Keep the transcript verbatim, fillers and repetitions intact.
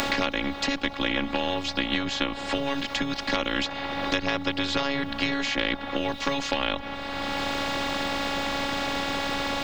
Cutting typically involves the use of formed tooth cutters that have the desired gear shape or profile.